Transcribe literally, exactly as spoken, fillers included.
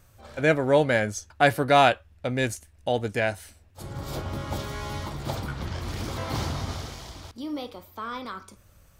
And they have a romance. I forgot amidst all the death. You make a fine octopus.